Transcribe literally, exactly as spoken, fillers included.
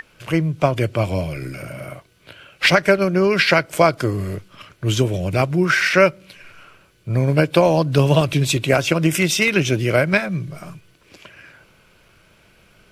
Prime par des paroles. Chacun de nous, chaque fois que nous ouvrons la bouche, nous nous mettons devant une situation difficile, je dirais même.